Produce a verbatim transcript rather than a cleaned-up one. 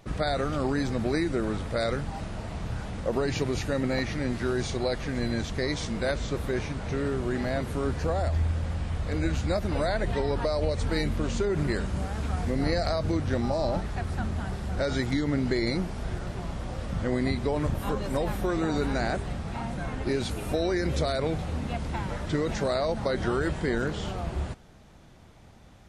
Pattern, or reason to believe there was a pattern of racial discrimination and jury selection in his case, and that's sufficient to remand for a trial. And there's nothing radical about what's being pursued here. Mumia Abu-Jamal, as a human being, and we need go no, no further than that, is fully entitled to a trial by jury of peers